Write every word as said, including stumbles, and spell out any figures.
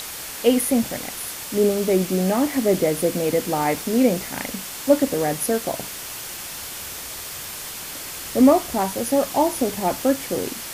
Asynchronous, meaning they do not have a designated live meeting time. Look at the red circle. Remote classes are also taught virtually,